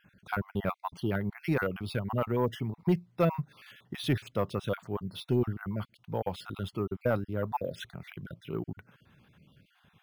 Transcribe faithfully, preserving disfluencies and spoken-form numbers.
termen är att man triangulerar, det vill säga man har rört sig mot mitten i syfte att, så att säga, få en större maktbas eller en större väljarbas, kanske är bättre ord.